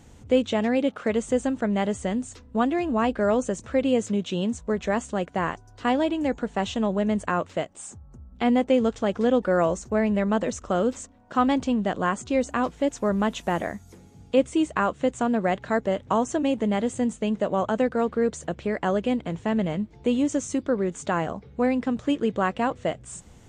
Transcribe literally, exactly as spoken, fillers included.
They generated criticism from netizens, wondering why girls as pretty as NewJeans were dressed like that, highlighting their professional women's outfits. And that they looked like little girls wearing their mother's clothes, commenting that last year's outfits were much better. ITZY's outfits on the red carpet also made the netizens think that while other girl groups appear elegant and feminine, they use a super rude style, wearing completely black outfits.